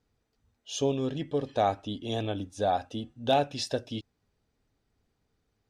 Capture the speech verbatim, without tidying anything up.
Sono riportati e analizzati dati statistici